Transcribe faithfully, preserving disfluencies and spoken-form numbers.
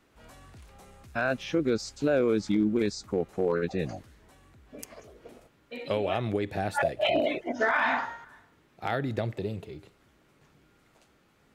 Add sugar slow as you whisk or pour it in. Oh, I'm way past that, Cake. I already dumped it in, Cake.